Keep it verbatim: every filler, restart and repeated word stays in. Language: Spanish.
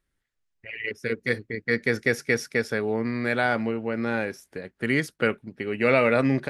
Este, que, que, que, que, es- que, es- que, es- que según era muy buena este, actriz, pero contigo, yo la verdad nunca